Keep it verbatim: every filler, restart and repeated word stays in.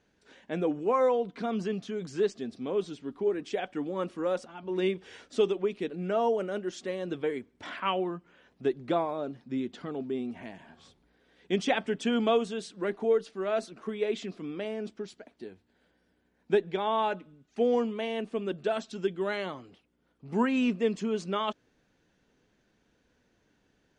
And the world comes into existence. Moses recorded chapter one for us, I believe, so that we could know and understand the very power that God, the eternal being, has. In chapter two, Moses records for us creation from man's perspective. That God formed man from the dust of the ground, breathed into his nostrils